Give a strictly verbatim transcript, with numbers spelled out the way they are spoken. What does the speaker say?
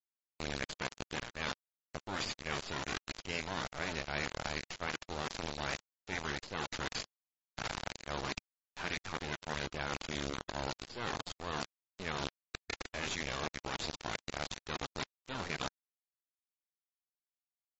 we didn't expect to get it. Now, of course, you know, so it's game on, right? I, I try to pull out some of my favorite Excel tricks, uh, you know, like how do you copy the formula down to all of the cells? Well, you know, as you know, if you watch this podcast, you double click no handle.